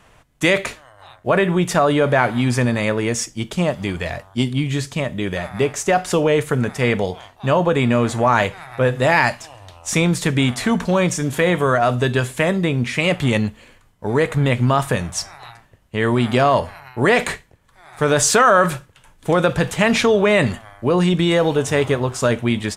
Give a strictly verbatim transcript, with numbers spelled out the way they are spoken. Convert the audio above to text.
Dick, what did we tell you about using an alias? You can't do that. You, you just can't do that. Dick steps away from the table. Nobody knows why, but that seems to be two points in favor of the defending champion, Rick McMuffins. Here we go. Rick, for the serve, for the potential win. Will he be able to take it? Looks like we just